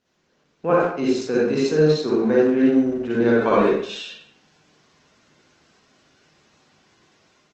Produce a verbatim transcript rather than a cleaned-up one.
What is the distance to Mandarin Junior College?